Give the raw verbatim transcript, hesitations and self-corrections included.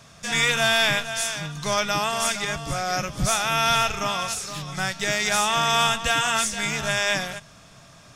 میره گلای پرپر را مگه یادم میره